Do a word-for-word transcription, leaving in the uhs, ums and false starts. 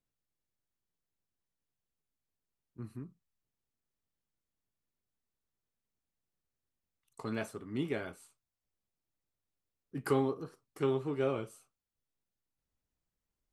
Ujú. Con las hormigas. ¿Y cómo, cómo jugabas?